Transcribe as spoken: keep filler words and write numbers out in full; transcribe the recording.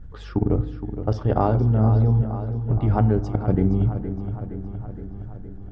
Volksschule, das Realgymnasium und die Handelsakademie.